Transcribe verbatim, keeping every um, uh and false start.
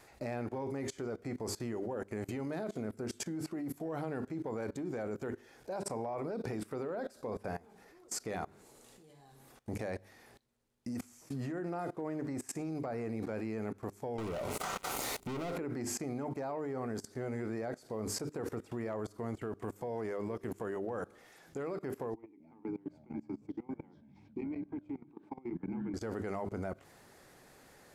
And we'll make sure that people see your work. And if you imagine if there's two, three, four hundred people that do that, at their, that's a lot of it. It pays for their expo thing. Scam. Yeah. Okay? If you're not going to be seen by anybody in a portfolio. You're not going to be seen. No gallery owner is going to go to the expo and sit there for three hours going through a portfolio looking for your work. They're looking for a way to cover their expenses to go there. They may put you in a portfolio, but nobody's ever going to open that